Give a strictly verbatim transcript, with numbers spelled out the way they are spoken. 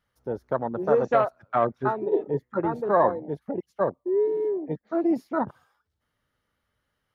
come on the feather duster pouch. It's, it's pretty strong. It's pretty strong. It's pretty strong.